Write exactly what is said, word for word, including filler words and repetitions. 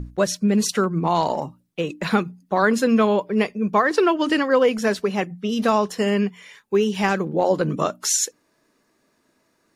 Westminster Mall. A, um, Barnes and Noble, Barnes and Noble didn't really exist. We had B. Dalton. We had Walden Books.